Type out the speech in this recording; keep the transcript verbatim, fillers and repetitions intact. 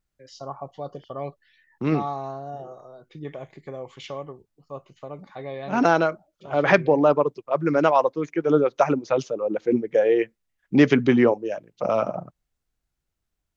الصراحة في وقت الفراغ، امم مع تجيب أكل كده وفشار وتقعد تتفرج حاجة يعني. انا انا مش انا عارف بحب ال... والله برضه قبل ما انام على طول كده لازم افتح لي مسلسل ولا فيلم كده ايه نقفل باليوم يعني ف